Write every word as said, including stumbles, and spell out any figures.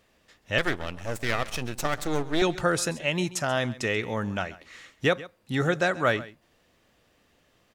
Everyone has the option to talk to a real person anytime, day or night. Yep, you heard that right.